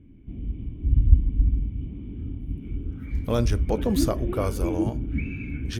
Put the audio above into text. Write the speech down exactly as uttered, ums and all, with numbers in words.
Lenže potom sa ukázalo, že